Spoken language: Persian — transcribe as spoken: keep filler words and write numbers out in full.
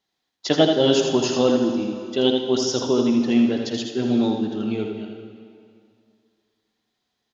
چقدر براش خوشحال بودی، چقدر قصه خوردی تا این بچهش بمونه و به دنیا بیاد.